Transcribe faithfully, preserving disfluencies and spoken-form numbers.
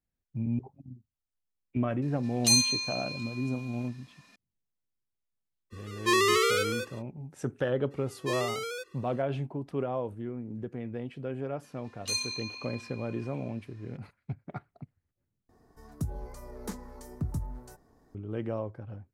Mo- Marisa Monte, cara, Marisa Monte. Beleza, isso aí. Então, você pega para sua bagagem cultural, viu? Independente da geração, cara, você tem que conhecer Marisa Monte, viu? Legal, cara.